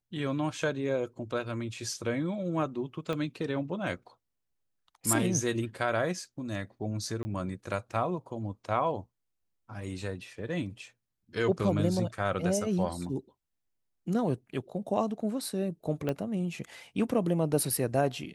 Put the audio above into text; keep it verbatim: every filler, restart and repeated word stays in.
E eu não acharia completamente estranho um adulto também querer um boneco. Mas Sim, ele encarar esse boneco como um ser humano e tratá-lo como tal, aí já é diferente. Eu, o pelo menos, problema encaro dessa é forma. isso. Não, eu, eu concordo com você completamente. E o problema da sociedade